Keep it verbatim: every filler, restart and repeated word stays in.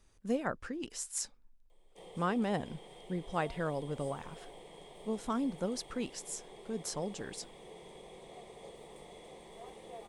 They are priests." "My men," replied Harold with a laugh, "will find those priests good soldiers."